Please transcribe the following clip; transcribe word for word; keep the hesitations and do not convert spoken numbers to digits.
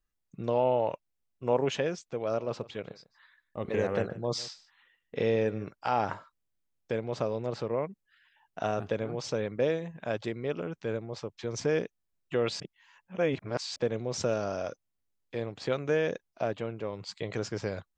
No, no rushes, te voy a dar las opciones. Ok, Mira, a ver. tenemos en A, tenemos a Donald Cerrón, a, Ajá. tenemos en B, a Jim Miller, tenemos opción C, George Rey, tenemos a, en opción D, a John Jones. ¿Quién crees que sea?